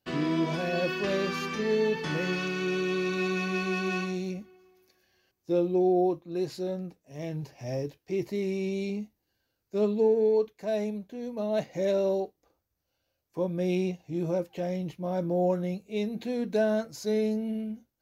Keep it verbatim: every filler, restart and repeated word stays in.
You have rescued me. The Lord listened and had pity. The Lord came to my help. For me, you have changed my mourning into dancing.